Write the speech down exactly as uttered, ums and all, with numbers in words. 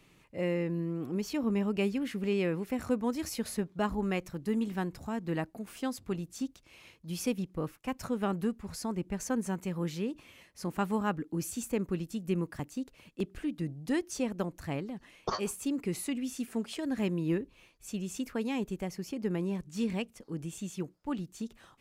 Euh, Monsieur Romero-Gaillot, je voulais vous faire rebondir sur ce baromètre deux mille vingt-trois de la confiance politique du Cevipof. quatre-vingt-deux pour cent des personnes interrogées sont favorables au système politique démocratique et plus de deux tiers d'entre elles estiment que celui-ci fonctionnerait mieux si les citoyens étaient associés de manière directe aux décisions politiques